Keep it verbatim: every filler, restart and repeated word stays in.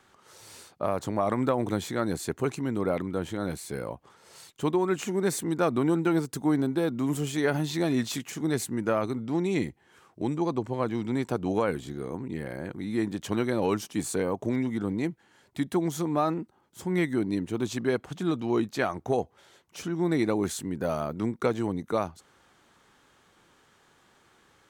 아, 정말 아름다운 그런 시간이었어요. 폴킴의 노래 아름다운 시간이었어요. 저도 오늘 출근했습니다. 논현동에서 듣고 있는데 눈 소식에 한 시간 일찍 출근했습니다. 그 눈이 온도가 높아가지고 눈이 다 녹아요 지금. 예, 이게 이제 저녁에는 얼 수도 있어요. 공육일호님, 뒤통수만 송혜교님, 저도 집에 퍼질러 누워 있지 않고 출근에 일하고 있습니다. 눈까지 오니까